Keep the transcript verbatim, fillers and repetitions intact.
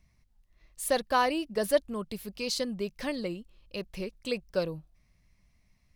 ਸਰਕਾਰੀ gazette notification ਦੇਖਣ ਲਈ ਇੱਥੇ ਕਲਿੱਕ ਕਰੋ।